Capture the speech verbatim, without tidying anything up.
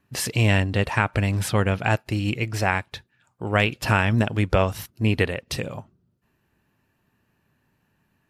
and it happening sort of at the exact right time that we both needed it to.